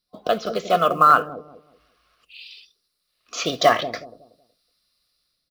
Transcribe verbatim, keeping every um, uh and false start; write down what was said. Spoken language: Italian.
Penso che sia normale. Sì, certo.